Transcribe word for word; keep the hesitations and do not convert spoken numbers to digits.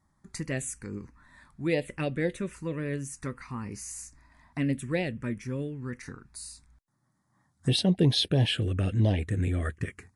Tedesco with Alberto Flores Darkais, and it's read by Joel Richards. There's something special about night in the Arctic.